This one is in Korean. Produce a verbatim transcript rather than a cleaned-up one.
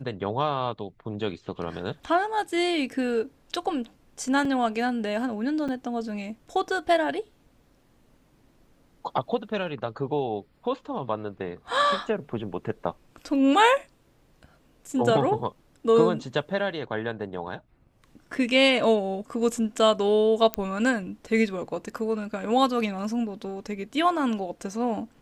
된 영화도 본 적 있어, 그러면은? 당연하지. 그 조금 지난 영화긴 한데 한 오 년 전에 했던 거 중에 포드 페라리? 아, 코드 페라리, 나 그거 포스터만 봤는데 실제로 보진 못했다. 정말? 진짜로? 어, 너 그건 진짜 페라리에 관련된 영화야? 그게 어 어, 그거 진짜 너가 보면은 되게 좋아할 것 같아. 그거는 그냥 영화적인 완성도도 되게 뛰어난 것 같아서